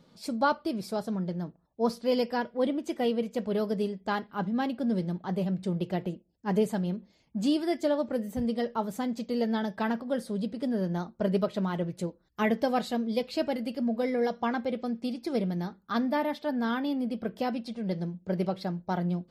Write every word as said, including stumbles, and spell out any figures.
ശുഭാപ്തി വിശ്വാസമുണ്ടെന്നും ഓസ്ട്രേലിയക്കാർ ഒരുമിച്ച് കൈവരിച്ച പുരോഗതിയിൽ താൻ അഭിമാനിക്കുന്നുവെന്നും അദ്ദേഹം ചൂണ്ടിക്കാട്ടി. അതേസമയം ജീവിത ചെലവ് പ്രതിസന്ധികൾ അവസാനിച്ചിട്ടില്ലെന്നാണ് കണക്കുകൾ സൂചിപ്പിക്കുന്നതെന്ന് പ്രതിപക്ഷം ആരോപിച്ചു. അടുത്ത വർഷം ലക്ഷ്യപരിധിക്ക് മുകളിലുള്ള പണപ്പെരുപ്പം തിരിച്ചുവരുമെന്ന് അന്താരാഷ്ട്ര നാണയനിധി പ്രഖ്യാപിച്ചിട്ടുണ്ടെന്നും പ്രതിപക്ഷം പറഞ്ഞു.